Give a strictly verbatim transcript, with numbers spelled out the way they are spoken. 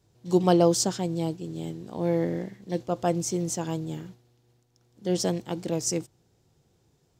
gumalaw sa kanya, ganyan, or nagpapansin sa kanya. There's an aggressive